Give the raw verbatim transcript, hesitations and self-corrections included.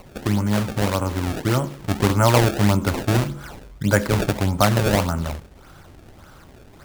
testimoniança de la resolució i torneu la documentació de què us acompanya de demanda.